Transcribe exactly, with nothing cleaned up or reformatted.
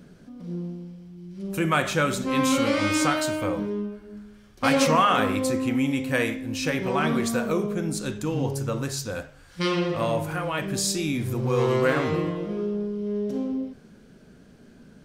Through my chosen instrument on the saxophone, I try to communicate and shape a language that opens a door to the listener of how I perceive the world around me.